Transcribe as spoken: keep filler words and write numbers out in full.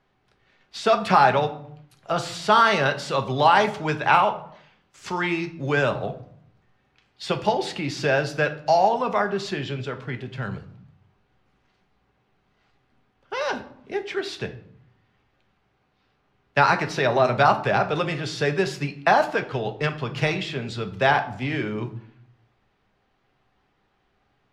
Subtitle, A Science of Life Without Free Will. Sapolsky says that all of our decisions are predetermined. Huh, interesting. Now, I could say a lot about that, but let me just say this. The ethical implications of that view